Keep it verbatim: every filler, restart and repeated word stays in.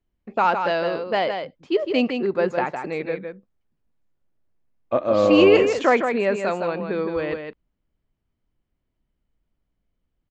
thought though that do you think Ubah's vaccinated? Uh-oh. She strikes me as someone who would